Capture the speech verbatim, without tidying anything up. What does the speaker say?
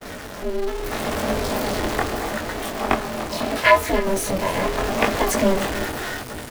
I'll feel this better. That's good.